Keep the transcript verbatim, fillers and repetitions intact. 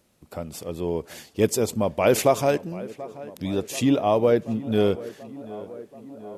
kannst. Also jetzt erstmal Ball flach halten, wie gesagt, viel arbeiten, eine